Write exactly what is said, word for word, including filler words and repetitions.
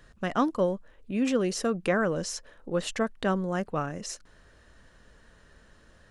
My uncle, usually so garrulous, was struck dumb likewise.